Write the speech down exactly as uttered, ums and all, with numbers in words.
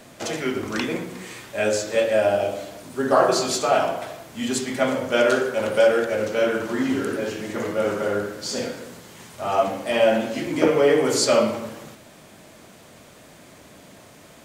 Particularly the breathing, as uh, regardless of style, you just become a better and a better and a better breather as you become a better, better singer. Um, and you can get away with some